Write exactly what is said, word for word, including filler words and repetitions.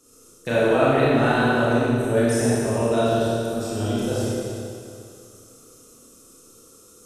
Gradualment va anar perdent influència en favor d'altres nacionalistes i